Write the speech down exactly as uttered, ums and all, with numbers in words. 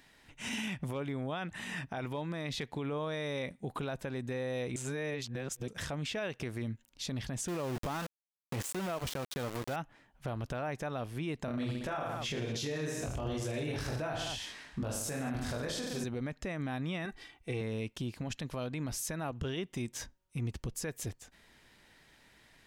ווליום וואן, האלבום שכולו הוקלט על ידי זה חמישה הרכבים שנכנסו לאולפן, עשרים וארבע שעות של עבודה, והמטרה הייתה להביא את המיטב של הג'אז הפריזאי החדש בסצנה המתחדשת, וזה באמת מעניין, כי כמו שאתם כבר יודעים, הסצנה הבריטית היא מתפוצצת.